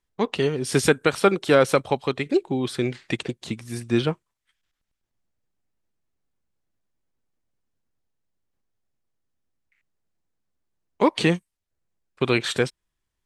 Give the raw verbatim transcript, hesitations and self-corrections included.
Ok, c'est cette personne qui a sa propre technique ou c'est une technique qui existe déjà? Ok, faudrait que je teste.